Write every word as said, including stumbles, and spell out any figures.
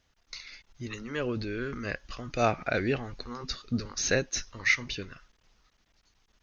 Il est numéro deux mais prend part à huit rencontres dont sept en championnat.